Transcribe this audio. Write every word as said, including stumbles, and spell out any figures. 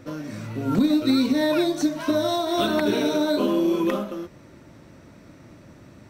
We'll be having some fun.